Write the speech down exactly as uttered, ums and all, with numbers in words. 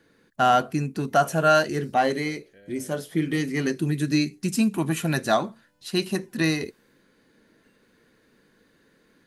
আহ, কিন্তু তাছাড়া এর বাইরে রিসার্চ ফিল্ডে গেলে তুমি যদি টিচিং প্রফেশনে যাও সেই ক্ষেত্রে